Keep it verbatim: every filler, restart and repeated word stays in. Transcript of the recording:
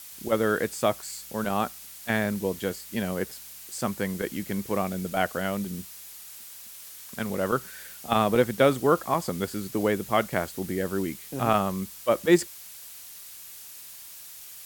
whether it sucks or not, and we'll just, you know, it's something that you can put on in the background and and whatever. Uh, but if it does work, awesome. This is the way the podcast will be every week. Mm-hmm. Um, but basically,